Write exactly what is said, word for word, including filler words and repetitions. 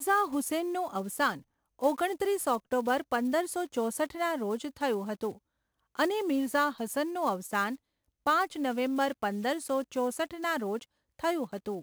મિર્ઝા હુસૈનનું અવસાન ઓગણત્રીસ ઓક્ટોબર પંદરસો ચોસઠના રોજ થયું હતું અને મિર્ઝા હસનનું અવસાન પાંચ નવેમ્બર પંદરસો ચોસઠના રોજ થયું હતું.